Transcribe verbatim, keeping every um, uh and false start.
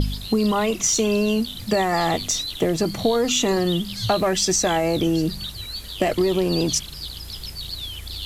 we might see that there's a portion of our society that really needs